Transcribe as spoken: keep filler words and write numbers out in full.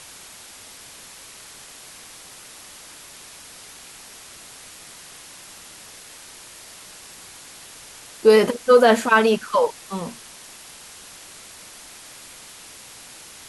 对，他都在刷力扣，嗯。